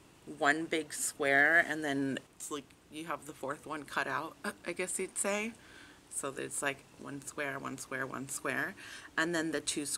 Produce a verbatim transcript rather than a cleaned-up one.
one big square, and then it's like you have the fourth one cut out, I guess you'd say. So there's like one square, one square, one square, and then the two